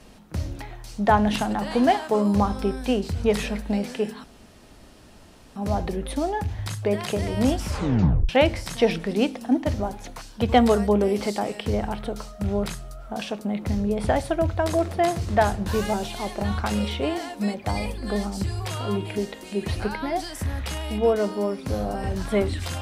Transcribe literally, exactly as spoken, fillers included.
Դա նշանակում է, որ մատիտի և շրթներքի համադրությունը պետք է լինի ռեքս ճշգրիտ ընտրված։ Գիտեմ, որ բոլորիդ հետաքրքիր է արդյոք որ շրթներքն եմ ես այսօր օգտագործել, դա դիվաժ ապրանքանիշի մետալ գլամ լիքվիդ լիպստիկն է, որը որ ձեր